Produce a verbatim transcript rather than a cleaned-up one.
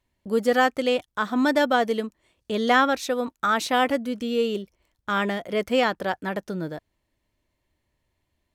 ഗുജറാത്തിലെ അഹമ്മദാബാദിലും എല്ലാ വർഷവും ആഷാഢ ദ്വിതീയയിൽ ആണ് രഥയാത്ര നടത്തുന്നത്.